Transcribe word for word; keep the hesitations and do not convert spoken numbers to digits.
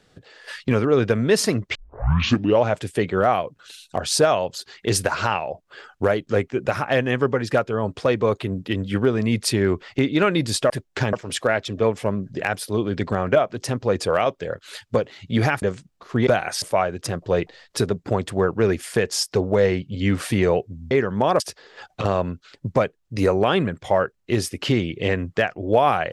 You know, the, really the missing piece that we all have to figure out ourselves is the how, right? Like the, the and everybody's got their own playbook, and, and you really need to, you don't need to start to kind of from scratch and build from the, absolutely the ground up. The templates are out there, but you have to create the template to the point to where it really fits the way you feel or modest. Um, but the alignment part is the key, and that why